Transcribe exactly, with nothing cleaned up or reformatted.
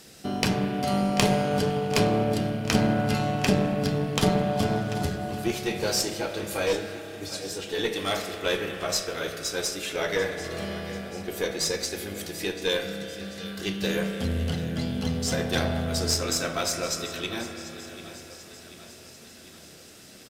Wichtig, dass ich habe den Pfeil bis zu dieser Stelle gemacht, ich bleibe im Bassbereich, das heißt, ich schlage ungefähr die sechste, fünfte, vierte, dritte Seite an, also es soll sehr basslastig klingen.